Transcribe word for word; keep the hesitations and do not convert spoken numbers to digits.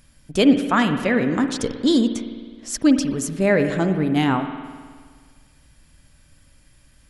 Didn't find very much to eat. Squinty was very hungry now.